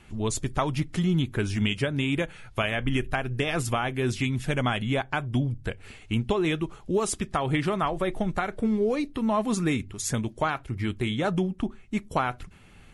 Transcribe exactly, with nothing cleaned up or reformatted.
O Hospital de Clínicas de Medianeira vai habilitar dez vagas de enfermaria adulta. Em Toledo, o Hospital Regional vai contar com oito novos leitos, sendo quatro de U T I adulto e quatro